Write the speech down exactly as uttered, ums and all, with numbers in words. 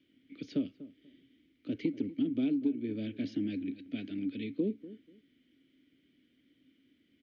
छ। कथित रूपमा बाल दुर्व्यवहारका सामग्री उत्पादन गरेको